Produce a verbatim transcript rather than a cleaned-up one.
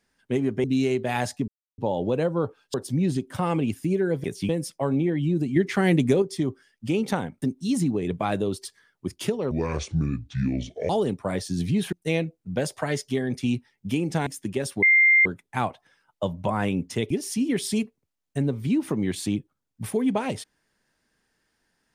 maybe a N B A basketball, whatever sports, music, comedy, theater events, events are near you that you're trying to go to. Game Time, an easy way to buy those t- with killer last minute deals, all in prices, views, and best price guarantee. Game Time takes the guesswork out of buying tickets. You see your seat and the view from your seat before you buy.